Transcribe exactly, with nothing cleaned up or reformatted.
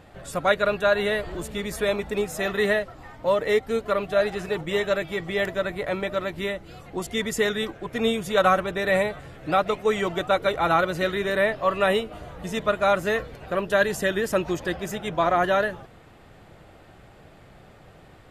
सफाई कर्मचारी है उसकी भी स्वयं इतनी सैलरी है, और एक कर्मचारी जिसने बीए कर रखी है, बीएड कर रखी है, एमए कर रखी है, उसकी भी सैलरी उतनी उसी आधार पे दे रहे हैं। ना तो कोई योग्यता के आधार पे सैलरी दे रहे हैं और ना ही किसी प्रकार से कर्मचारी सैलरी संतुष्ट है। किसी की बारह हजार है,